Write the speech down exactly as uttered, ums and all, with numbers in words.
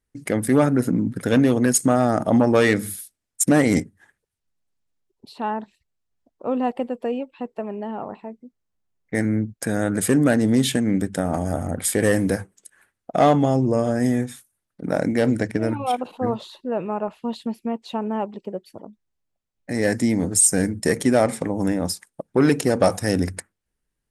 كان في واحدة بتغني أغنية اسمها أما لايف، اسمها إيه؟ مش عارف. قولها كده طيب، حتة منها او حاجة. كانت آه، لفيلم أنيميشن بتاع الفيران ده، أما لايف. لا جامدة كده، لا لا، مش فاكر. معرفهاش، لا معرفهاش، ما سمعتش عنها قبل كده بصراحة. هي قديمة بس أنت أكيد عارفة الأغنية أصلا. أقول لك إيه، أبعتها لك.